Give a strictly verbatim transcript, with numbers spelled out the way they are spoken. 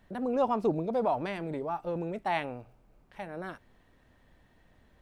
ถ้ามึงเลือกความสุขมึงก็ไปบอกแม่มึงดิว่าเออมึงไม่แต่งแค่นั้นอะ